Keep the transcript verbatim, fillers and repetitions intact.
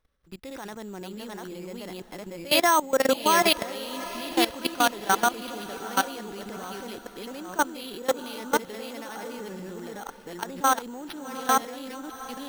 கணவன் மனைவி பேராவூர் அதிகாலை மூன்று மணி